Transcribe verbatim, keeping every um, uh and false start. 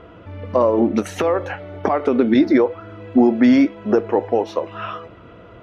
Uh, the third part of the video will be the proposal.